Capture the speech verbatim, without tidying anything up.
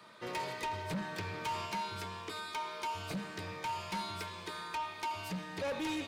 कभी